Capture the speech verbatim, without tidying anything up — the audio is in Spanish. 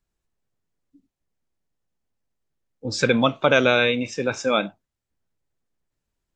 Un sermón para la inicio de la semana.